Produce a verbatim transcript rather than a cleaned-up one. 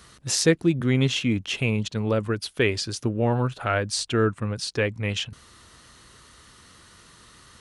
The sickly greenish hue changed in Leverett's face as the warmer tide stirred from its stagnation.